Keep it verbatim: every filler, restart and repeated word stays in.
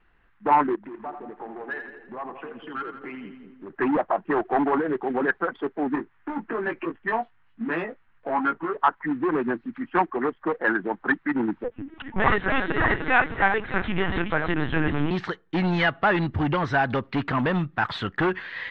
dans le débat que les Congolais doivent faire sur le pays. Le pays appartient aux Congolais, les Congolais peuvent se poser toutes les questions, mais on ne peut accuser les institutions que lorsqu'elles ont pris une initiative. Mais avec ce qui vient de se passer, monsieur le ministre, il n'y a pas une prudence à adopter quand même, parce que